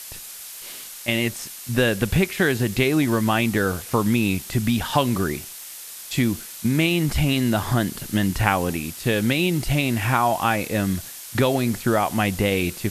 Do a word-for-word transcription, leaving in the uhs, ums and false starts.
And it's the, the picture is a daily reminder for me to be hungry, to maintain the hunt mentality, to maintain how I am going throughout my day, to